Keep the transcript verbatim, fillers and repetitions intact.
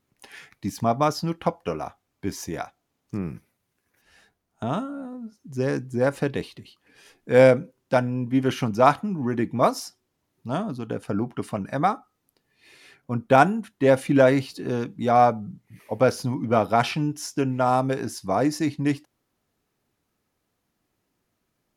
Diesmal war es nur Top-Dollar bisher. Hm. Ja, sehr, sehr verdächtig. Äh, dann, wie wir schon sagten, Riddick Moss, ne, also der Verlobte von Emma. Und dann, der vielleicht, äh, ja, ob es nur überraschendste Name ist, weiß ich nicht.